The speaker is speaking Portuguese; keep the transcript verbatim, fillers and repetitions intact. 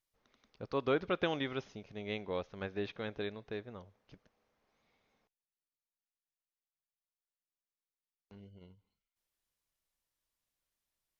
Eu tô doido pra ter um livro assim que ninguém gosta, mas desde que eu entrei não teve não. Que- Uhum.